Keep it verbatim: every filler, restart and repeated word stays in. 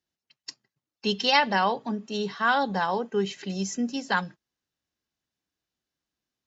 Die Gerdau und die Hardau durchfließen die Samp.